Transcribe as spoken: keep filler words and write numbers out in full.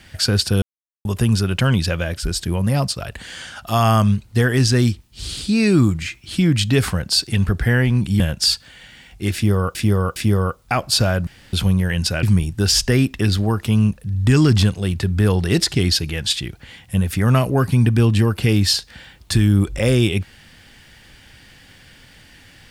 access to the things that attorneys have access to on the outside. Um, there is a huge, huge difference in preparing events if you're if you're if you're outside is when you're inside of me. The state is working diligently to build its case against you, and if you're not working to build your case to a